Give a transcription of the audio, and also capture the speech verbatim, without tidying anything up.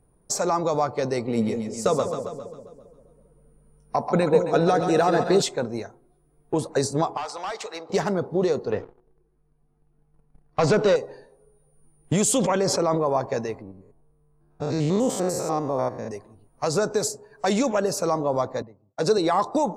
सलाम का वाकया देख लीजिए। सबब अपने को अल्लाह की राह में पेश कर दिया, उस आजमाइश और इम्तिहान में पूरे उतरे। हजरत यूसुफ अलैहिस्सलाम का वाकया देख लीजिए, यूसुफ अलैहिस्सलाम का वाकया देख लीजिए, हजरत अय्यूब अलैहिस्सलाम का वाकया देख लीजिए, हजरत याकूब